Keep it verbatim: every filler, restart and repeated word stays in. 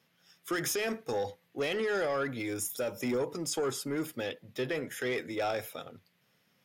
For example, Lanier argues that the open source movement didn't create the iPhone.